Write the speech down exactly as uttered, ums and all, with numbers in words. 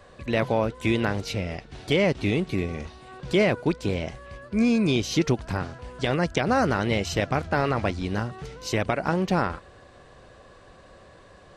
แล้วก็จือนางแฉแก่เดือนเดือนแก่กูแก่นี่นี่สิจุกทางอย่างนั้นจะน่าหนาเนี่ยเสียบาร์ตั้งนางไปยีนะเสียบาร์อังจ้า